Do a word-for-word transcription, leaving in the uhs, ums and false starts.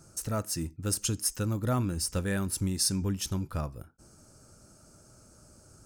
rejestracji wesprzeć stenogramy, stawiając mi symboliczną kawę.